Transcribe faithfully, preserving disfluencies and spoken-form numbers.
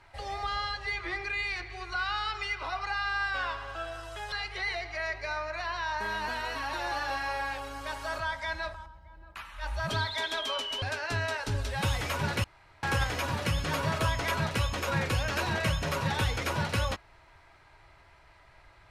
तू माझी भिंगरी तुझा मी भवरा घे गे गौरा कसा रागान कसा रागान बघ तुझ्या आईचा कसा रागान बघतोय तुझ्या आईचा